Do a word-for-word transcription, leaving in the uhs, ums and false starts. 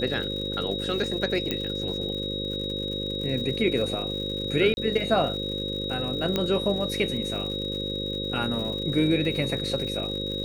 あれじゃん、あのオプションで選択できるじゃん、そもそも。ね、できるけどさ、ブレイブでさ、あの何の情報もつけずにさ、あの Google で検索したときさ、